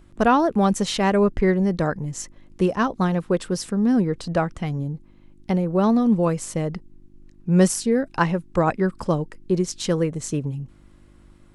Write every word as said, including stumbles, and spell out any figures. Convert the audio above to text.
But all at once a shadow appeared in the darkness, the outline of which was familiar to D'Artagnan, and a well-known voice said, "Monsieur, I have brought your cloak. It is chilly this evening."